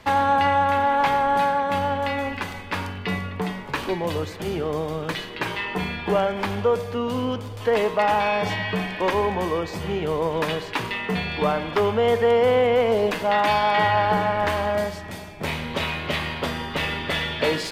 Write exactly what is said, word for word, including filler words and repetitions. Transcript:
Como los míos, cuando tú te vas, como los míos, cuando me dejas.